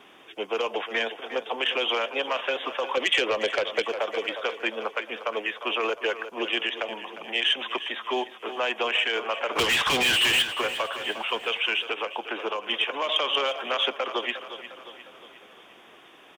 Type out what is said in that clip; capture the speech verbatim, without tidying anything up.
wyrobów mięsnych. No to myślę, że nie ma sensu całkowicie zamykać tego targowiska, stoimy na takim stanowisku, że lepiej jak ludzie gdzieś tam w mniejszym skupisku znajdą się na targowisku niż gdzieś w sklepach, gdzie muszą też przecież te zakupy zrobić. Zwłaszcza, że nasze targowisko